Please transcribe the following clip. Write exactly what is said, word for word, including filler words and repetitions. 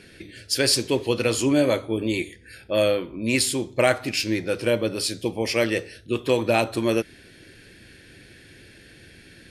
Sve se to podrazumeva kod njih, nisu praktični da treba da se to pošalje do tog datuma.